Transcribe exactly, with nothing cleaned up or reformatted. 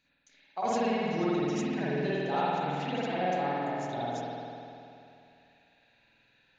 Außerdem wurden in diesem Kalender die Daten von vier Feiertagen ausgelastet.